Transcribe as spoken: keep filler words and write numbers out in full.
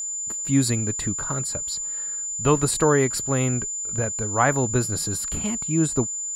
fusing the two concepts. Though the story explained that the rival businesses can't use the